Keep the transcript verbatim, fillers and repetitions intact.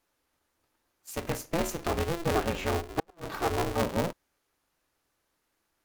Cette espèce est endémique de la région Oumoutra-Mangoro